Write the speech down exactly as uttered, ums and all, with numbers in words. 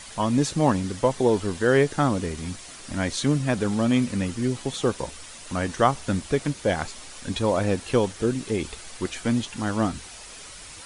On this morning the buffaloes were very accommodating, and I soon had them running in a beautiful circle, when I dropped them thick and fast until I had killed thirty-eight, which finished my run.